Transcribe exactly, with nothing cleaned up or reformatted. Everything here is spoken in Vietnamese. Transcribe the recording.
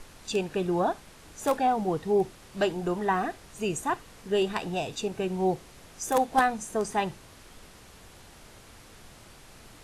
trên cây lúa, sâu keo mùa thu, bệnh đốm lá, rỉ sắt gây hại nhẹ trên cây ngô, sâu khoang, sâu xanh.